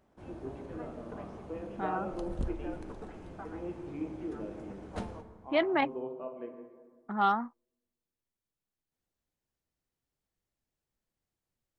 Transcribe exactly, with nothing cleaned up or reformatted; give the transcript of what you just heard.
हाँ यार मैं, दोस्त आप लेके। हाँ